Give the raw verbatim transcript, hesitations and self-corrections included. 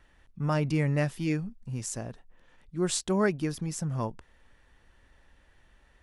"My dear nephew," he said, "your story gives me some hope.